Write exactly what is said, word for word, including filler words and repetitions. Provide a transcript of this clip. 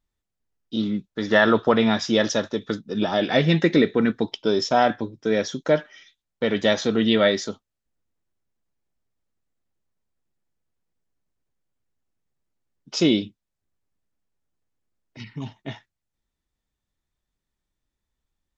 y pues ya lo ponen así al sartén. Pues la- hay gente que le pone un poquito de sal, poquito de azúcar, pero ya solo lleva eso. Sí,